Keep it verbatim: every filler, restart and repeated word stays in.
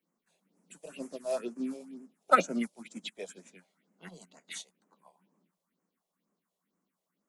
Przepraszam pana, proszę mnie puścić, śpieszę się. A nie tak szybko.